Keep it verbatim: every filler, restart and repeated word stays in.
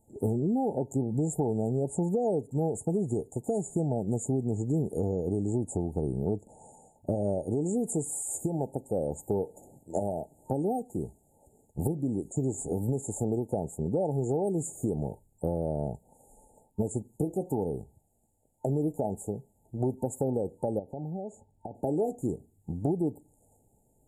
Ну, безусловно, они обсуждают, но смотрите, какая схема на сегодняшний день э, реализуется в Украине. Вот, э, реализуется схема такая, что э, поляки выбили через, вместе с американцами, да, организовали схему, э, значит, при которой американцы будут поставлять полякам газ, а поляки будут